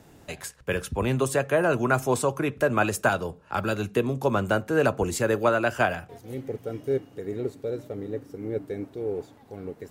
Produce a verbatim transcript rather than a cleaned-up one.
pero exponiéndose a caer a alguna fosa o cripta en mal estado. Habla del tema un comandante de la policía de Guadalajara. Es muy importante pedirle a los padres de familia que estén muy atentos con lo que